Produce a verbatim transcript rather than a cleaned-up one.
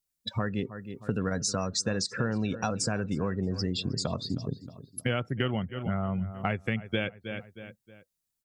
target for the Red Sox that is currently outside of the organization this offseason? Yeah, that's a good one. Um, I think that